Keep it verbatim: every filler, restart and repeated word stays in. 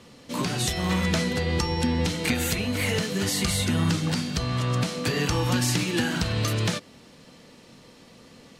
Corazón que finge decisión, pero vacila.